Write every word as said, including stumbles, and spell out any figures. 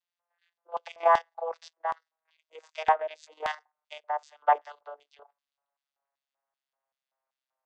Nuclear Kurtz da, ezkera berezia eta zenbait auto ditu.